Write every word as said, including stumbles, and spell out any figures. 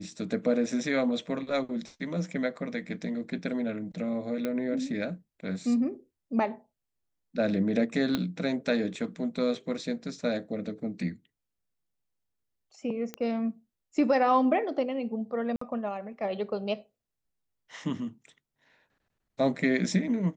¿Listo? ¿Te parece si vamos por la última? Es que me acordé que tengo que terminar un trabajo de la Ujú, universidad. Entonces, ujú. Vale. dale, mira que el treinta y ocho punto dos por ciento está de acuerdo contigo. Sí, es que si fuera hombre no tenía ningún problema con lavarme el cabello con miel. Aunque sí, no.